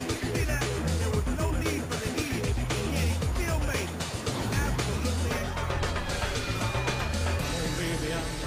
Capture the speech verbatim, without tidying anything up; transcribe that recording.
See that? There was no need for the idiot, and yet he still made it. Absolutely incredible. Oh, baby, I'm